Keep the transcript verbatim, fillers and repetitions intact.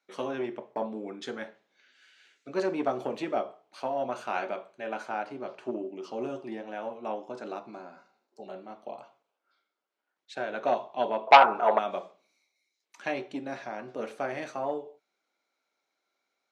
เขาก็จะมีประมูลใช่ไหมมันก็จะมีบางคนที่แบบเขาเอามาขายแบบในราคาที่แบบถูกหรือเขาเลิกเลี้ยงแล้วเราก็จะรับมาตรงนั้นมากกว่าใช่แล้วก็เอามาปั้นเอามาแบบให้กินอาหารเปิดไฟให้เขา